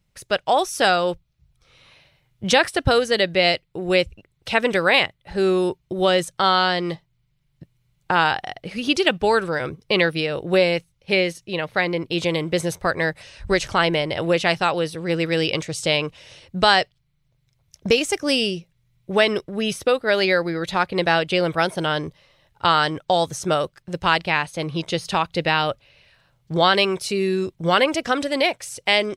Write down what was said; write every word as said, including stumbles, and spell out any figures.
but also juxtapose it a bit with Kevin Durant, who was on, uh, he did a boardroom interview with his, you know, friend and agent and business partner, Rich Kleiman, which I thought was really, really interesting. But basically, when we spoke earlier, we were talking about Jalen Brunson on on All the Smoke, the podcast, and he just talked about wanting to wanting to come to the Knicks. And